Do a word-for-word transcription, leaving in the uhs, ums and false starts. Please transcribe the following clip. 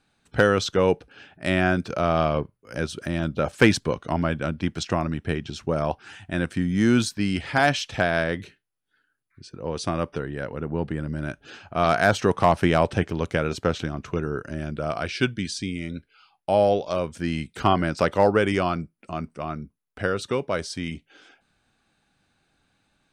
Periscope, and uh, as and uh, Facebook on my uh, Deep Astronomy page as well. And if you use the hashtag, I said, oh, it's not up there yet, but it will be in a minute. Uh, Astro Coffee, I'll take a look at it, especially on Twitter, and uh, I should be seeing all of the comments. Like already on on on Periscope, I see